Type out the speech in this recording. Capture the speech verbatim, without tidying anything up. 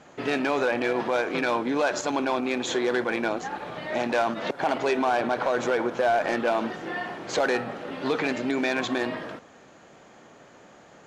I didn't know that I knew, but, you know, you let someone know in the industry, everybody knows. And um, I kind of played my, my cards right with that and um, started looking into new management.